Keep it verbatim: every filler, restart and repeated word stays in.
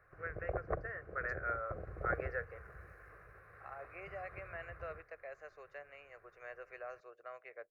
करने का सोचा है बड़े आगे जाके? आगे जाके मैंने तो अभी तक ऐसा सोचा नहीं है कुछ। मैं तो फिलहाल सोच रहा हूँ कि एक